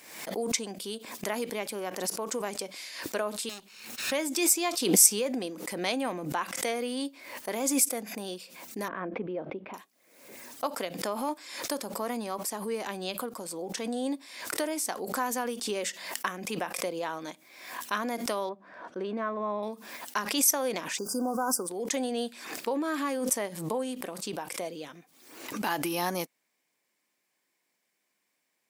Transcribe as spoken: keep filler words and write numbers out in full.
účinky, drahí priatelia, teraz počúvajte, proti šesťdesiatsedem kmeňom baktérií rezistentných na antibiotika. Okrem toho, toto korenie obsahuje aj niekoľko zlúčenín, ktoré sa ukázali tiež antibakteriálne. Anetol, linalol a kyselina šitimová sú zlúčeniny pomáhajúce v boji proti baktériám. Badian je